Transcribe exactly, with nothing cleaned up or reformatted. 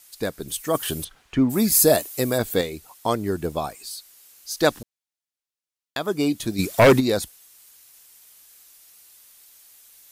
Step instructions to reset M F A on your device. Step one. Navigate to the R D S